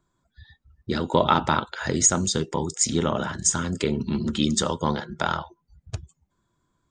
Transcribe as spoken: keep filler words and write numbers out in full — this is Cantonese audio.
有個阿伯喺深水埗紫羅蘭山徑唔見咗個銀包